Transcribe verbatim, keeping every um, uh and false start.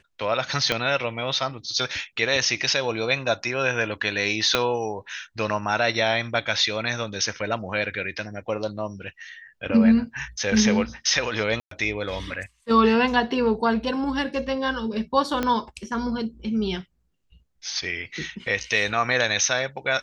todas las canciones de Romeo Santos. Entonces, quiere decir que se volvió vengativo desde lo que le hizo Don Omar allá en Vacaciones, donde se fue la mujer, que ahorita no me acuerdo el nombre. Pero bueno, Ujú, se, se, vol- ujú. se volvió vengativo el hombre. Se volvió vengativo. Cualquier mujer que tenga no- esposo, no, esa mujer es mía. Sí, este, no, mira, en esa época